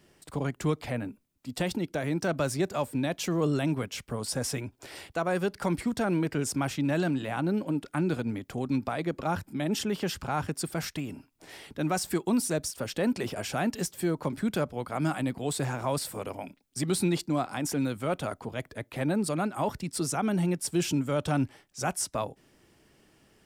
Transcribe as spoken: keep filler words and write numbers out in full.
Korrektur kennen. Die Technik dahinter basiert auf Natural Language Processing. Dabei wird Computern mittels maschinellem Lernen und anderen Methoden beigebracht, menschliche Sprache zu verstehen. Denn was für uns selbstverständlich erscheint, ist für Computerprogramme eine große Herausforderung. Sie müssen nicht nur einzelne Wörter korrekt erkennen, sondern auch die Zusammenhänge zwischen Wörtern, Satzbau.